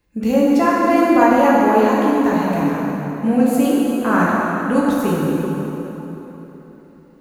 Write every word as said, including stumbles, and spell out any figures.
ᱫᱷᱮᱱᱪᱟᱸᱫᱽ ᱨᱮᱱ ᱵᱟᱨᱭᱟ ᱵᱚᱭᱦᱟ ᱠᱤᱱ ᱛᱟᱦᱮᱸᱠᱟᱱᱟ, ᱢᱩᱞ ᱥᱤᱝ ᱟᱨ ᱨᱩᱯ ᱥᱤᱝ ᱾